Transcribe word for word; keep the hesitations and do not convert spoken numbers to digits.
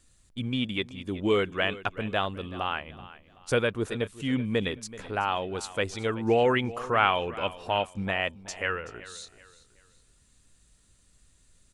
Immediately the word ran up and down the line, so that within a few minutes Clow was facing a roaring crowd of half-mad terrors.